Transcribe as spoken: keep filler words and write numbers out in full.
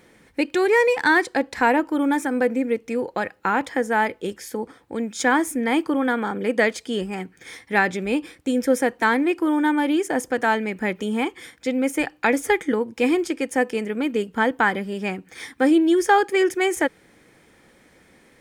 Victoria ने आज अठारह कोरोना संबंधी मृत्यु और आठ हजार एक सौ उनचास नए कोरोना मामले दर्ज किए हैं। राज्य में तीन सौ सत्तानवे कोरोना मरीज अस्पताल में भर्ती हैं, जिनमें से अड़सठ लोग गहन चिकित्सा केंद्र में देखभाल पा रहे हैं। वहीं न्यू साउथ वेल्स में